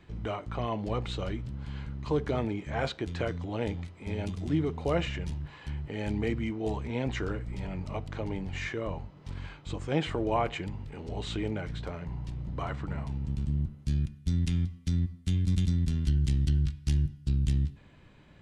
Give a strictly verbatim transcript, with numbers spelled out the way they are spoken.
dot com website, click on the Ask a Tech link and leave a question, and maybe we'll answer it in an upcoming show. So thanks for watching, and we'll see you next time. Bye for now.